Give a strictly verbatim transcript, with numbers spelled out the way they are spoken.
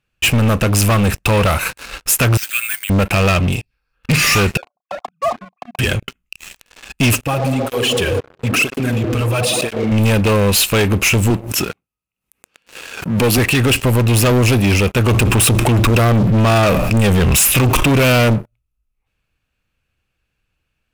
byliśmy na tak zwanych torach z tak zwanymi metalami. Przy te... I wpadli goście i krzyknęli: prowadźcie mnie do swojego przywódcy. Bo z jakiegoś powodu założyli, że tego typu subkultura ma, nie wiem, strukturę